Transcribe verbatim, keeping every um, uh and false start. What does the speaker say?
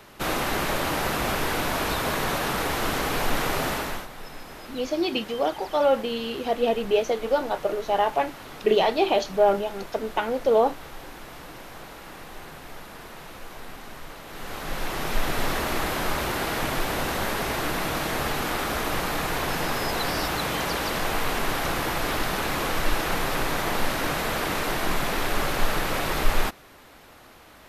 Biasanya dijual kok kalau di hari-hari biasa juga, nggak perlu sarapan. Beli aja hash brown yang kentang itu loh.